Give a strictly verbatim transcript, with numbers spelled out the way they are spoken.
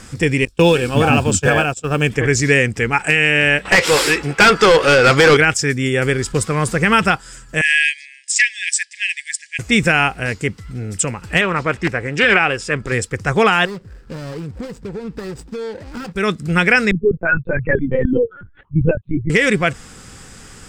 direttore, ma ora la posso chiamare assolutamente presidente. Ma eh, ecco, intanto eh, davvero grazie di aver risposto alla nostra chiamata. Eh, siamo nella settimana di questa partita eh, che insomma è una partita che in generale è sempre spettacolare. Eh, in questo contesto ha però una grande importanza anche a livello di classifica. Io riparto